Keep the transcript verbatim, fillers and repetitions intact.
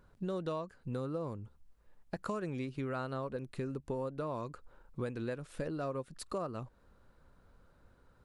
No dog, no loan. Accordingly, he ran out and killed the poor dog when the letter fell out of its collar.